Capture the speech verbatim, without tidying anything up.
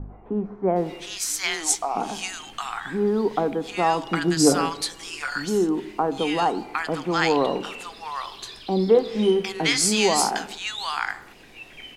He says, he says you, are. you are. You are the salt of the, the earth. earth. You are the you light, are of, the the light of the world. And this use, of, this you use of you are